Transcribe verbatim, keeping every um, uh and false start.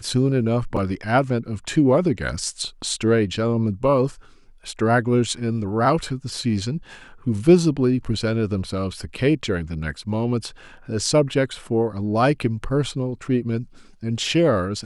soon enough, by the advent of two other guests, stray gentlemen both, stragglers in the rout of the season, who visibly presented themselves to Kate during the next moments as subjects for alike impersonal treatment and sharers